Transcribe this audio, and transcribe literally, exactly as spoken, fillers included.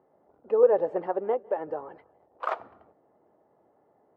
Goda doesn't have a neckband on.